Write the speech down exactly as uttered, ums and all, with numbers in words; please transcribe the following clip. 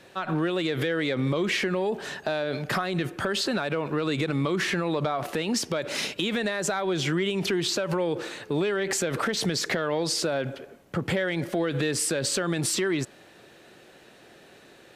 not really a very emotional um, kind of person. I don't really get emotional about things, but even as I was reading through several lyrics of Christmas carols, uh, preparing for this uh, sermon series,